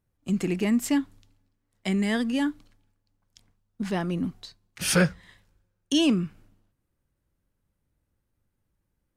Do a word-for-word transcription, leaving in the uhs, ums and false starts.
אינטליגנציה, אנרגיה ואמינות. יפה. אם